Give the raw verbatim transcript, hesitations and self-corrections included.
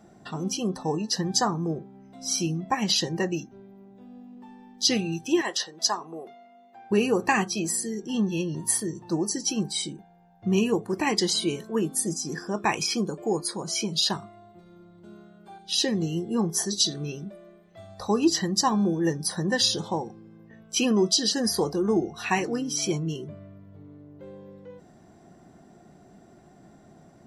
堂进头一层帐幕，行拜神的礼。至于第二层帐幕，唯有大祭司一年一次独自进去，没有不带着血为自己和百姓的过错献上。圣灵用此指明，头一层帐幕冷存的时候，进入至圣所的路还未显明。